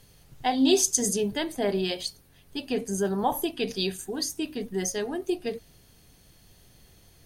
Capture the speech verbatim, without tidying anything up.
Allen-is ttezzint am teryact, tikkelt zelmeḍ, tikkelt yeffus, tikkelt d asawen, tikkelt